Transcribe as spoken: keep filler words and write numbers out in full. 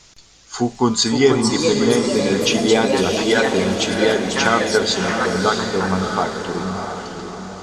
Fu consigliere indipendente nel C D A della Fiat e nel C D A di Chartered Semiconductor Manufacturing.